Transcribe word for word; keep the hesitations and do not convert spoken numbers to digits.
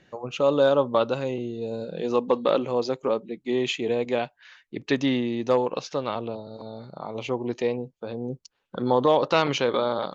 وإن شاء الله يعرف بعدها ي يضبّط بقى اللي هو ذاكره قبل الجيش، يراجع، يبتدي يدوّر أصلًا على على شغل تاني، فاهمني؟ الموضوع وقتها مش هيبقى